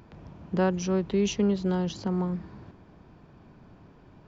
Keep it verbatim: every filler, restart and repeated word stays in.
да джой ты еще не знаешь сама